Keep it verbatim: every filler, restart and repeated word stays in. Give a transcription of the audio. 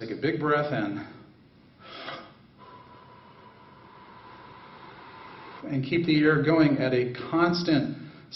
Take a big breath in. And keep the air going at a constant